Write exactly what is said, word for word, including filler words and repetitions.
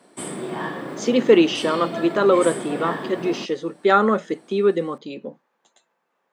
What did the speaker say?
Si riferisce a un'attività lavorativa che agisce sul piano affettivo ed emotivo.